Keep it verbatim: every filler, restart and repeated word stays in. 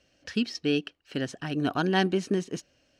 Vertriebsweg für das eigene Online-Business ist